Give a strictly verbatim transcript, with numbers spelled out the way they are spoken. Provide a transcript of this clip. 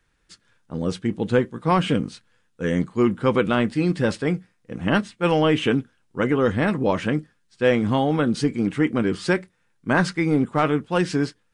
unless people take precautions. They include COVID nineteen testing, enhanced ventilation, regular hand washing, staying home and seeking treatment if sick, masking in crowded places,